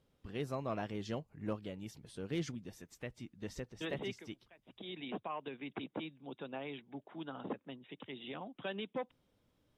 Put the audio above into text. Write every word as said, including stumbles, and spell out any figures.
présents dans la région. L'organisme se réjouit de cette, stati- de cette Je statistique. Je sais que vous pratiquez les sports de V T T, du motoneige beaucoup dans cette magnifique région. Prenez pas